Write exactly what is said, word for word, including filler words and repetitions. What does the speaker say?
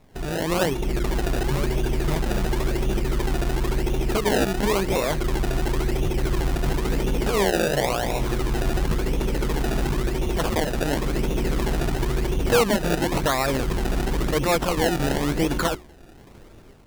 Anyway. Put it in, put it in gear. Still better than the guy. The guy can't remember and being cut.